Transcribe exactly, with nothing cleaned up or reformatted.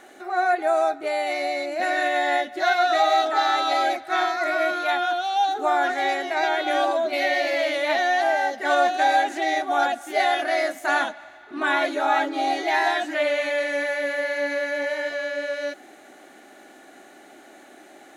Сердце мое не лежит.